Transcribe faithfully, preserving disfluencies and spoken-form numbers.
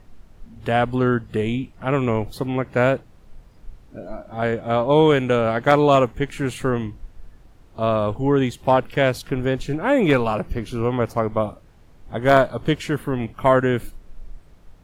Dabbler Date. I don't know, something like that. I, I oh, and uh, I got a lot of pictures from uh, Who Are These Podcast convention. I didn't get a lot of pictures. What am I talking about? I got a picture from Cardiff